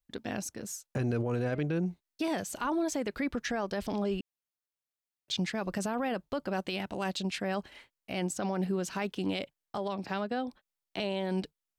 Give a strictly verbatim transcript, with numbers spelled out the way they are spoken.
Damascus. And the one in Abingdon? Yes. I want to say the Creeper Trail definitely Appalachian Trail, because I read a book about the Appalachian Trail and someone who was hiking it a long time ago. And